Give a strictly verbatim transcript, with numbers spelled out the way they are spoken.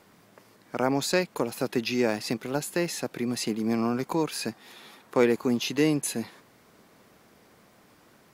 Ramo secco, la strategia è sempre la stessa, prima si eliminano le corse, poi le coincidenze.